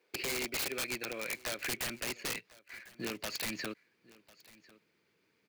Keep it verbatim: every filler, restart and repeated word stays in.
বেশিরভাগই ধরো একটা ফ্রি টাইম পাইছে জোর পাঁচ টাইম